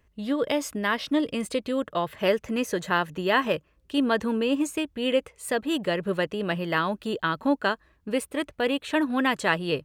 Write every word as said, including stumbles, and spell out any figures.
US national institute of health ने सुझाव दिया है कि मधुमेह से पीड़ित सभी गर्भवती महिलाओं की आँखों का विस्तृत परीक्षण होना चाहिए।